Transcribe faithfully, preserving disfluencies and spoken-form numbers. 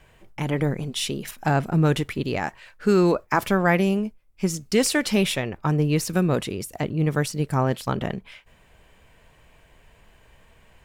editor-in-chief of Emojipedia, who, after writing his dissertation on the use of emojis at University College London,